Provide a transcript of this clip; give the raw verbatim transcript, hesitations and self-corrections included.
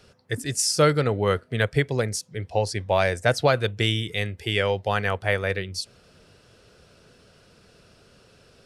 It's it's so going to work. You know, people are impulsive buyers. That's why the B N P L, buy now, pay later,